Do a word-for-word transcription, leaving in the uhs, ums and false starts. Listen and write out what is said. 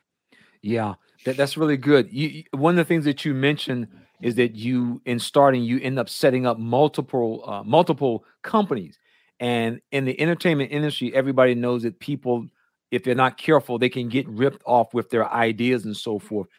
Yeah, that, that's really good. You, one of the things that you mentioned is that you, in starting, you end up setting up multiple uh, multiple companies. And in the entertainment industry, everybody knows that people, if they're not careful, they can get ripped off with their ideas and so forth.